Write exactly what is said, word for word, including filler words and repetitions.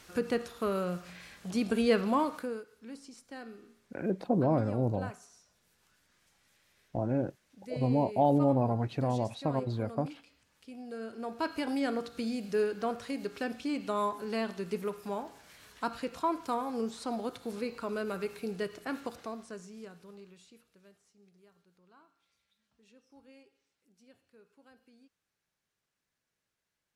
Peut-être euh, dit brièvement que le système e, tabii aynen o da var. Hani adama Alman araba kiralarsa gaz yakar. Qui n'ont pas permis à notre pays de, d'entrer de plein pied dans l'ère de développement. Après trente ans, nous nous sommes retrouvés quand même avec une dette importante. Zazie a donné le chiffre de vingt-six milliards de dollars. Je pourrais dire que pour un pays